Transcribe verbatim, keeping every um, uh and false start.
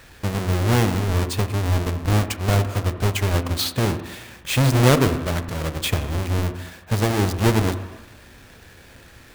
And the way they're taking the brute right of a patriarchal state. She's never backed out of a challenge and has always given it